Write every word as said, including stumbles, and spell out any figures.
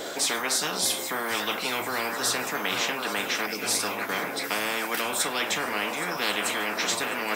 Services for looking over all of this information to make sure that it's still correct. I would also like to remind you that if you're interested in watching